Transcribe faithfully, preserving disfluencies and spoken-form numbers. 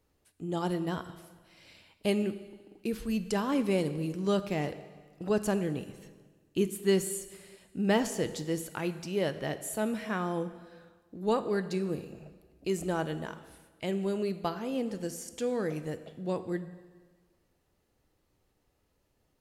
not enough. And if we dive in and we look at what's underneath, it's this message, this idea that somehow what we're doing is not enough. And when we buy into the story that what we're